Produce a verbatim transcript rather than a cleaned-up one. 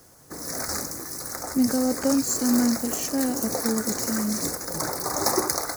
мегалодон самая большая акула в океане